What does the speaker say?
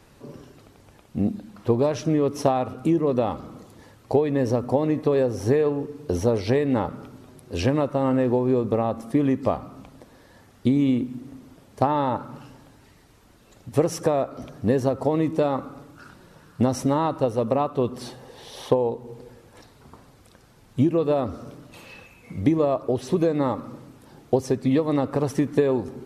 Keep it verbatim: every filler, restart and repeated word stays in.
Тогашниот цар Ирода, кој незаконито ја зел за жена, жената на неговиот брат Филипа, и таа врска незаконита на снаата за братот со Ирода била осудена од Свети Јован Крстител